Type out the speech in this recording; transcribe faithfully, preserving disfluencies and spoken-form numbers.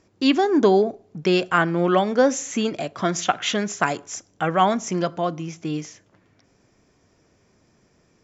Even though they are no longer seen at construction sites around Singapore these days.